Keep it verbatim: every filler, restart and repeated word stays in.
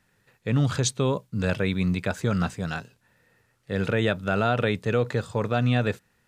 en un gesto de reivindicación nacional. El rey Abdalá reiteró que Jordania